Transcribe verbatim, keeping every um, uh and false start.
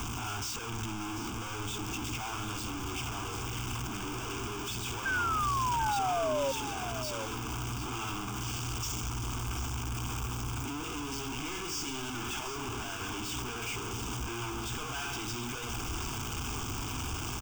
uh, soaking these birds with these cameras, and there's probably, you know, other groups as well. So I have a list for that. So um, it, it was inherent sin or total depravity, scriptural. Now let's go back to Ezekiel